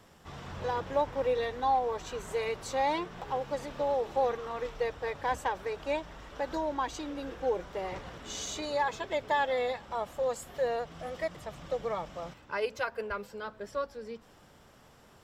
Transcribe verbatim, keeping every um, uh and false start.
La blocurile nouă și zece au căzut două hornuri de pe casa veche pe două mașini din curte și așa de tare a fost încât s-a făcut o groapă. Aici, când am sunat pe soțul, zic,